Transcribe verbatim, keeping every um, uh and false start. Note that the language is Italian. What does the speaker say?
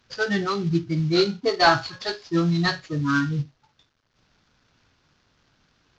non dipendente da associazioni nazionali.